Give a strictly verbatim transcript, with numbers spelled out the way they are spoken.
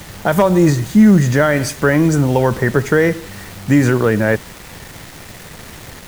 I found these huge giant springs in the lower paper tray. These are really nice.